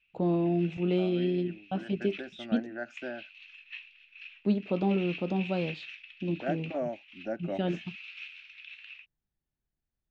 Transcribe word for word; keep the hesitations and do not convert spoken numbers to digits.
qu'on Ah voulait oui, vous pas avez fêter tout fêté de son suite. anniversaire. Oui, pendant le pendant le voyage, donc heu, D'accord, lui d'accord. faire une